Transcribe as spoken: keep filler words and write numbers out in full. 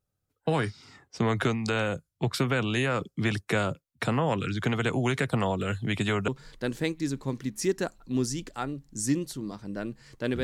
Oj. Så man kunde också välja vilka Kanaler. Du kunde välja olika kanaler, vilket gjorde... Dann fängt diese komplizierte Musik an, Sinn zu machen. Dann, dann